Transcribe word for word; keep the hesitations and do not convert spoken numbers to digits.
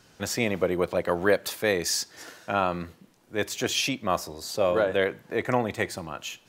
To see anybody with like a ripped face, um, it's just sheet muscles, so right. it can only take so much.